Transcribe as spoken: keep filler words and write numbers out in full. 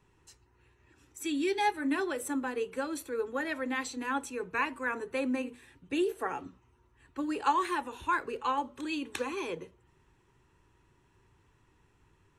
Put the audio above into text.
See, you never know what somebody goes through and whatever nationality or background that they may be from. But we all have a heart. We all bleed red.